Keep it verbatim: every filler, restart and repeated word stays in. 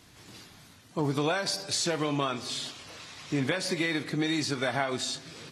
Over the last several months, the investigative committees of the House